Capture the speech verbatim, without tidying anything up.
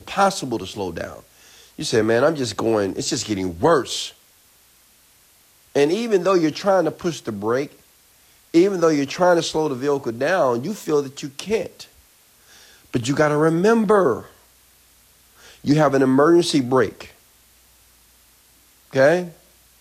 impossible to slow down. You say, man, I'm just going, it's just getting worse. And even though you're trying to push the brake, even though you're trying to slow the vehicle down, you feel that you can't. But you got to remember, you have an emergency brake. Okay?